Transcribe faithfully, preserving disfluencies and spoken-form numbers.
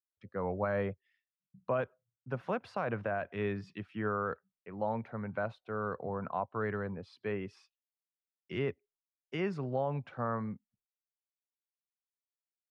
to go away. But the flip side of that is if you're a long-term investor or an operator in this space, it is long-term